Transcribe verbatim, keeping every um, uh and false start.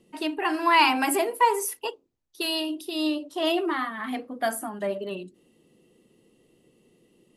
aqui para não é, mas ele faz isso que, que, que queima a reputação da igreja.